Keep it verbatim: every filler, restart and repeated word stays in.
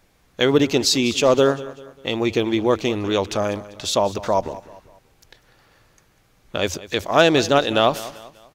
Everybody can see each other, and we can be working in real time to solve the problem. Now, if, if I am is not enough,